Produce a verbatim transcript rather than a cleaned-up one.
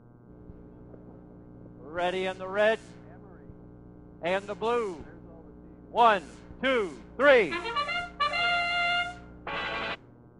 Ready in the red and the blue. One, two, three.